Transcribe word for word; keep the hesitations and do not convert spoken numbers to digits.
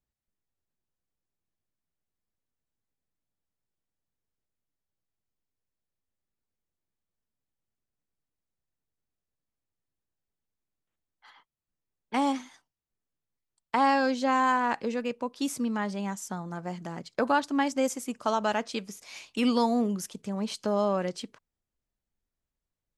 É, é, eu já, eu joguei pouquíssima imagem e ação, na verdade. Eu gosto mais desses assim, colaborativos e longos, que tem uma história, tipo.